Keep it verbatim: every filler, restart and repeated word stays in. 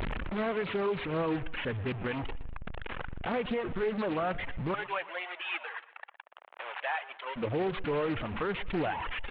Never so slow, said Bidbrand. I can't praise my luck, nor do I blame it either. And with that, he told the whole story from first to last.